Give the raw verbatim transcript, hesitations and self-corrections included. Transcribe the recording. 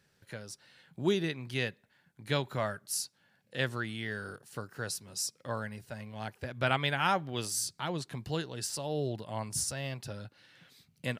because we didn't get go-karts every year for Christmas or anything like that. But I mean, I was I was completely sold on Santa in